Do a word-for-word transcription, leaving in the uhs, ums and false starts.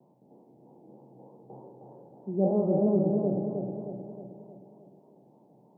Я благодарю.